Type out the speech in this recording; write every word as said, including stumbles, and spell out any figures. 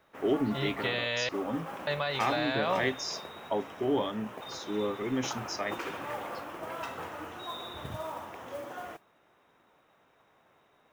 Bodendegradation haben bereits Autoren zur römischen Zeit gewählt.